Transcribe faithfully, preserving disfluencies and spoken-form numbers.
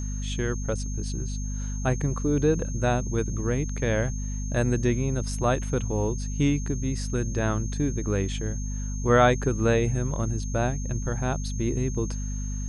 sheer precipices. I concluded that with great care and the digging of slight footholds he could be slid down to the glacier, where I could lay him on his back and perhaps be able to